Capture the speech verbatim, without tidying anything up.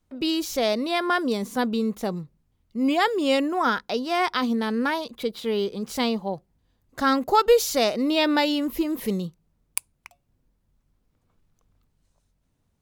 bi hyɛ nneɛma mmiɛnsa bi ntam. Nnua mmienu a ɛyɛ ahenanan twetwere nkyɛn hɔ. Kanko bi hyɛ nneɛma yi mfimfini.